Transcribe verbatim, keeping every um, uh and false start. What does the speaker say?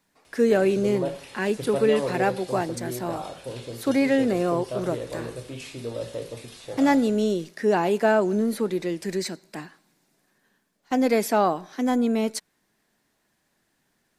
그 여인은 아이 쪽을 바라보고 앉아서 소리를 내어 울었다. 하나님이 그 아이가 우는 소리를 들으셨다. 하늘에서 하나님의